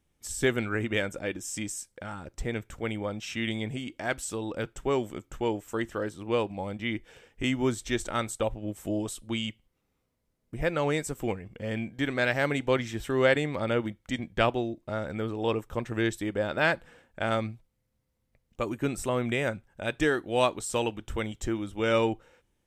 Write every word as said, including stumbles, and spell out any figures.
seven rebounds, eight assists, uh, ten of twenty-one shooting, and he absolutely, uh, twelve of twelve free throws as well, mind you. He was just unstoppable force. We we had no answer for him, and didn't matter how many bodies you threw at him. I know we didn't double, uh, and there was a lot of controversy about that, um, but we couldn't slow him down. Uh, Derek White was solid with twenty-two as well.